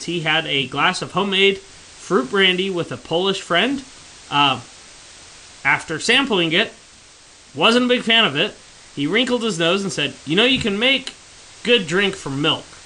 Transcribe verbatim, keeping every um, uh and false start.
He had a glass of homemade fruit brandy with a Polish friend. Uh, after sampling it, wasn't a big fan of it. He wrinkled his nose and said, "You know, you can make good drink from milk."